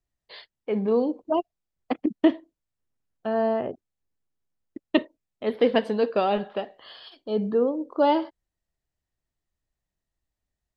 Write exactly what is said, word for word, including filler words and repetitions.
E dunque, eh, e stai facendo corte. E dunque,